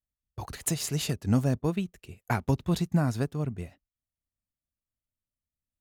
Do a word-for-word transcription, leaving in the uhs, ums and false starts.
Pokud chceš slyšet nové povídky a podpořit nás ve tvorbě,